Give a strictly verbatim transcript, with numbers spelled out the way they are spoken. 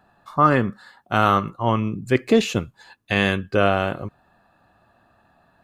time um, on vacation, and uh,